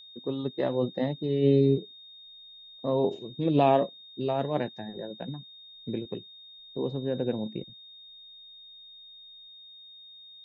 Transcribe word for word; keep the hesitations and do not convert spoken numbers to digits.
बिल्कुल क्या बोलते हैं कि अ, उसमें लार लार्वा रहता है ज्यादातर ना। बिल्कुल। तो वो सबसे ज्यादा गर्म होती है।